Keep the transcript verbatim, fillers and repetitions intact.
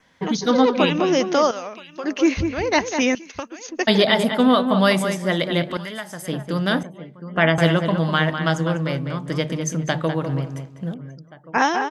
Nosotros le ponemos de todo, porque no era así entonces. Oye, así como, como dices, o sea, le, le ponen las aceitunas para hacerlo como más, más gourmet, ¿no? Entonces ya tienes un taco gourmet, ¿no? Ah,